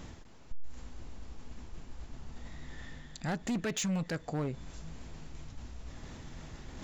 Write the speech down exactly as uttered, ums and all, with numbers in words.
А ты почему такой?